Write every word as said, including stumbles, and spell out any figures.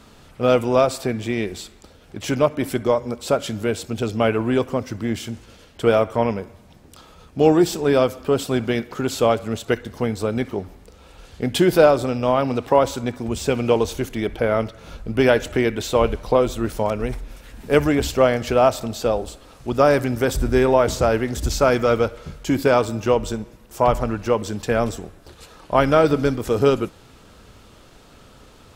and over the last ten years. It should not be forgotten that such investment has made a real contribution to our economy. More recently, I've personally been criticised in respect to Queensland Nickel. In two thousand nine, when the price of nickel was seven dollars fifty a pound and B H P had decided to close the refinery, every Australian should ask themselves, would they have invested their life savings to save over two thousand jobs in five hundred jobs in Townsville? I know the member for Herbert